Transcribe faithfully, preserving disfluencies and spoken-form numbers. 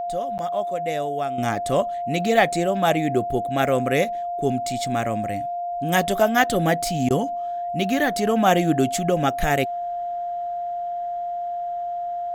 To ma ok odewo wang' ng'ato nigi ratiro mar yudo pok maromre kuom tich maromre. Ng'ato ka ng'ato matiyo nigi ratiro mar yudo chudo makare.